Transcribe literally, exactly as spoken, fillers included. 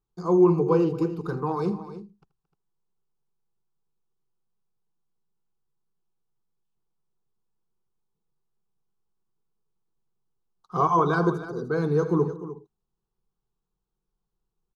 اول موبايل جبته كان نوعه ايه؟ اه، لعبه التعبان ياكل.